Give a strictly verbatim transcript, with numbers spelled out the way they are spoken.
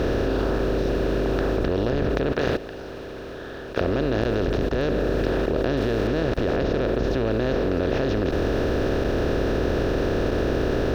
والله فكرة باهية. عملنا هذا الكتاب وأنجزناه في عشرة اسطوانات من الحجم